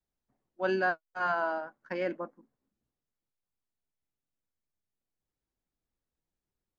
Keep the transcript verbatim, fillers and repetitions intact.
ولا آه، خيال برضو؟